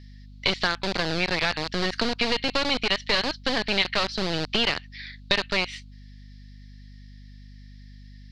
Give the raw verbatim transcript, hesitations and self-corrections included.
estaba comprando mi regalo. Entonces como que ese tipo de mentiras piadosas pues al fin y al cabo son mentiras, pero pues